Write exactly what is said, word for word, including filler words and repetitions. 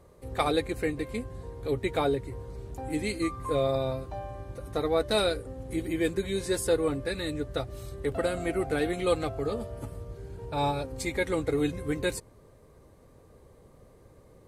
కాళ్ళకి ఫ్రంట్ కి ఒకటి కాళ్ళకి. ఇది తర్వాత ఇవి ఎందుకు యూజ్ చేస్తారు అంటే నేను చెప్తా. ఎప్పుడైనా మీరు డ్రైవింగ్ లో ఉన్నప్పుడు చీకట్లో ఉంటారు, వింటర్